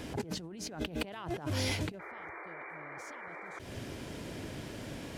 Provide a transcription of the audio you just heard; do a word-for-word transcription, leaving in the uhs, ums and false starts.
piacevolissima chiacchierata che ho fatto eh, sabato